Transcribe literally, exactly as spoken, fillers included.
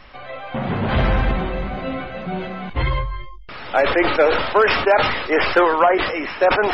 I think the first step is to write a seven